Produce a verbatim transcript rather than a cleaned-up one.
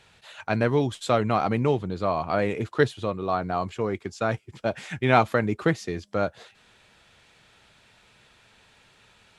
And they're all so nice. I mean, Northerners are. I mean, if Chris was on the line now, I'm sure he could say, but you know how friendly Chris is. But